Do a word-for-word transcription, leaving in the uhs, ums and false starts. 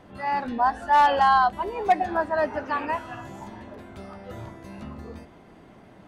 மசாலா, பன்னீர் butter masala வச்சிருக்காங்க.